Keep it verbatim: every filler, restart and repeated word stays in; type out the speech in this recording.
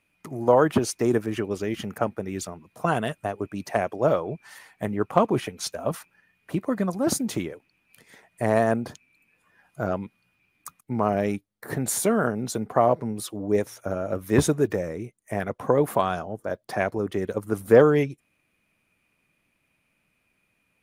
largest data visualization companies on the planet, that would be Tableau, and you're publishing stuff, people are going to listen to you. And um, my concerns and problems with uh, a viz of the day and a profile that Tableau did of the very